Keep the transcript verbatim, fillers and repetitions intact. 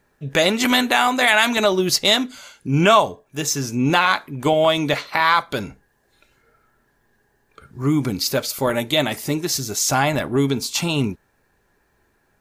Benjamin down there and I'm going to lose him? No, this is not going to happen. But Reuben steps forward. And again, I think this is a sign that Reuben's chained.